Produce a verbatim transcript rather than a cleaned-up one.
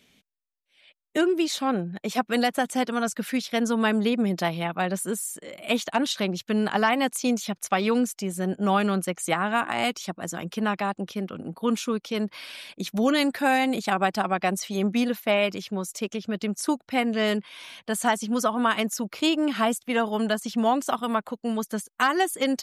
Irgendwie schon. Ich habe in letzter Zeit immer das Gefühl, ich renne so meinem Leben hinterher, weil das ist echt anstrengend. Ich bin alleinerziehend, ich habe zwei Jungs, die sind neun und sechs Jahre alt. Ich habe also ein Kindergartenkind und ein Grundschulkind. Ich wohne in Köln, ich arbeite aber ganz viel in Bielefeld. Ich muss täglich mit dem Zug pendeln. Das heißt, ich muss auch immer einen Zug kriegen. Heißt wiederum, dass ich morgens auch immer gucken muss, dass alles in